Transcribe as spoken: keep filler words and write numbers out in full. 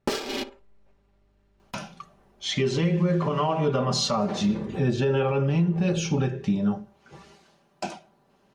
Si esegue con olio da massaggi e generalmente su lettino.